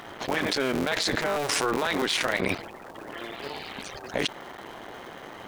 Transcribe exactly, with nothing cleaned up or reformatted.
went to Mexico for language training.